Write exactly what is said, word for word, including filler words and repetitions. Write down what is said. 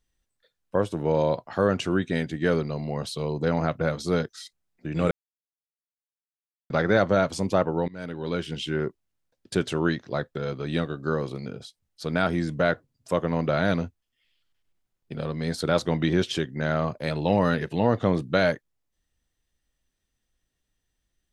First of all, her and Tariq ain't together no more, so they don't have to have sex. You know that? Like they have to have some type of romantic relationship to Tariq, like the the younger girls in this. So now he's back fucking on Diana. You know what I mean? So that's gonna be his chick now. And Lauren, if Lauren comes back,